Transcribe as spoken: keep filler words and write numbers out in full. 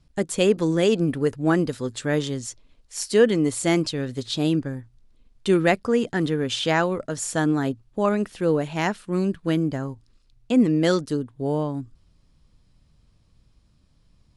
A table laden with wonderful treasures stood in the center of the chamber, directly under a shower of sunlight pouring through a half-ruined window in the mildewed wall.